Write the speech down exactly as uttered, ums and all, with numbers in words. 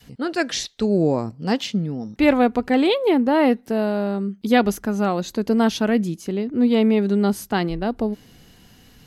Ну так что, начнем. Первое поколение, да, это, я бы сказала, что это наши родители. Ну, я имею в виду нас с Таней, да, по...